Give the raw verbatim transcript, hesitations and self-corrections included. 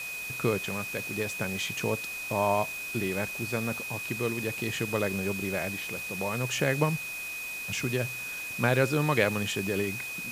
kölcsönadták ugye Stanisicsot a Leverkusennek, akiből ugye később a legnagyobb rivális lett a bajnokságban. És ugye már az önmagában is egy elég